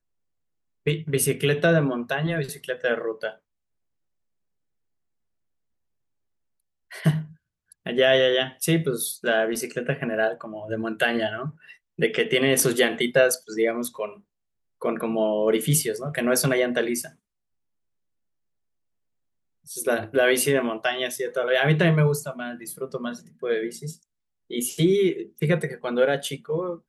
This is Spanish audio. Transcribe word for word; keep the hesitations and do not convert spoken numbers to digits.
Bi- ¿Bicicleta de montaña o bicicleta de ruta? Ah, ya, ya, ya. Sí, pues la bicicleta general como de montaña, ¿no? De que tiene sus llantitas, pues digamos, con, con como orificios, ¿no? Que no es una llanta lisa. Esa es la, la bici de montaña, sí, de toda la vida. A mí también me gusta más, disfruto más ese tipo de bicis. Y sí, fíjate que cuando era chico